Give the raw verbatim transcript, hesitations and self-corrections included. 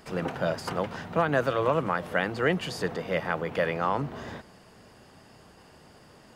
impersonal, but I know that a lot of my friends are interested to hear how we're getting on.